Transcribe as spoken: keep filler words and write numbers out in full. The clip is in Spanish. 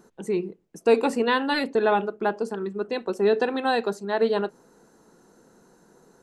Sí, estoy cocinando y estoy lavando platos al mismo tiempo. O sea, yo termino de cocinar y ya no